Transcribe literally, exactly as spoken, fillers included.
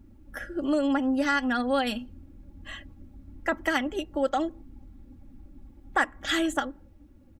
คือมึงมันยากนะเว้ยกับการที่กูต้องตัดใครสัก